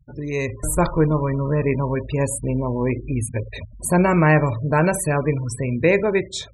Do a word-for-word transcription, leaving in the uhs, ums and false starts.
je svakoj novoj noveri, novoj pjesmi, novoj izvedbi. Sa nama evo danas je Albin Husein Begović,